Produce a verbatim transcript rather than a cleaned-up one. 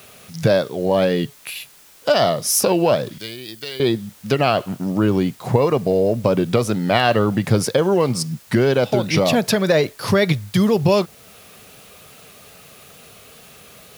that, like, yeah, so what? They, they, they're not really quotable, but it doesn't matter because everyone's good at Hold, their job. You're trying to tell me that Craig Doodlebug